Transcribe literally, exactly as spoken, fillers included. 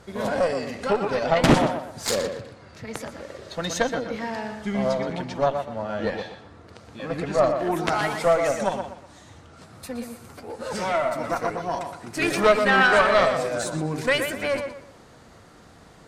Hey, called it. How long? So. twenty-seven. twenty-seven? Yeah. Do we need to get looking rough for my... Yeah. yeah. Looking rough. All of that. Try again. Come on. twenty-four. twenty-seven and a half. twenty-seven. No. Very severe.